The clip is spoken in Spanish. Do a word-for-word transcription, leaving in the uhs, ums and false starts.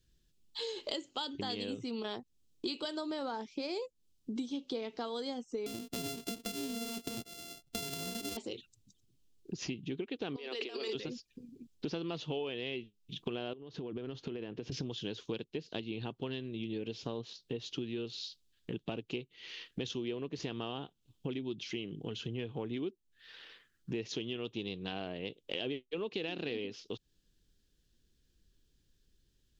Espantadísima. Y cuando me bajé, dije, ¿qué acabo de hacer? hacer. Sí, yo creo que también, aunque igual tú estás, tú estás más joven, ¿eh? Con la edad uno se vuelve menos tolerante a esas emociones fuertes. Allí en Japón, en Universal Studios, el parque, me subí a uno que se llamaba Hollywood Dream, o el sueño de Hollywood. De sueño no tiene nada, ¿eh? Había uno que era al revés. O